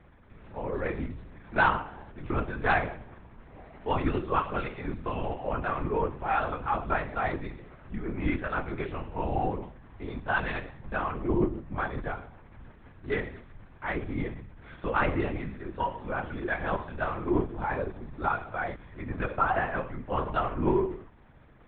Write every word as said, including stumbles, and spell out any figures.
already. Now, if you want to die, or use to actually install or download files outside sizes, you will need an application called Internet Download Manager. Yes, I hear. So I D M is a software actually that helps to download files with large size. It is the part that helps you first download